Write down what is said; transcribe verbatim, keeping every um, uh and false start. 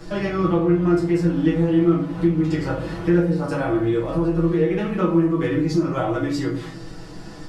तपाईँको डकुमेन्टमा चाहिँ के छ लेखाइमा पिन मिस्टेक छ त्यसलाई फेरि सच्याएर हामी मिल्यो अथवा चाहिँ तपाईँको एकाडेमिक डकुमेन्टको भेरिफिकेसनहरू हामीलाई मिल्यो